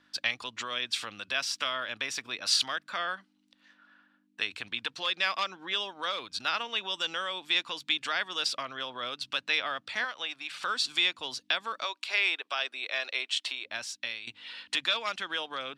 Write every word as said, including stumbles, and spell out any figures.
ankle droids from the Death Star, and basically a smart car. They can be deployed now on real roads. Not only will the Neuro vehicles be driverless on real roads, but they are apparently the first vehicles ever okayed by the N H T S A to go onto real roads